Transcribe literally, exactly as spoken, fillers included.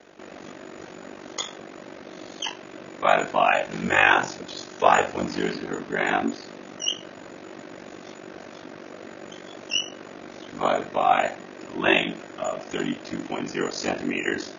divided by the mass, which is five point zero zero grams, divided by the length of thirty-two point zero centimeters.